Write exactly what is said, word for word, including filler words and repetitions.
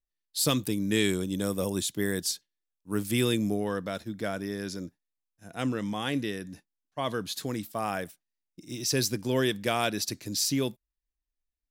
something new, and you know the Holy Spirit's revealing more about who God is. And I'm reminded, Proverbs twenty-five, it says the glory of God is to conceal